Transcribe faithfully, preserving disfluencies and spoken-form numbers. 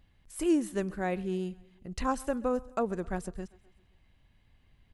"Seize them," cried he, "and toss them both over the precipice."